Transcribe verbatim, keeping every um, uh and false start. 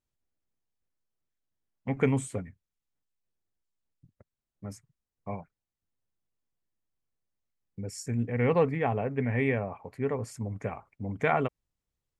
ممكن نص ثانيه مثلا. اه. بس ال- الرياضه دي على قد ما هي خطيره بس ممتعه، ممتعه